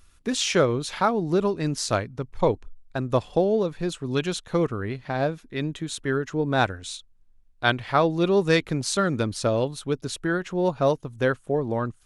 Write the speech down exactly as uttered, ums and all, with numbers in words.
This shows how little insight the Pope and the whole of his religious coterie have into spiritual matters, and how little they concern themselves with the spiritual health of their forlorn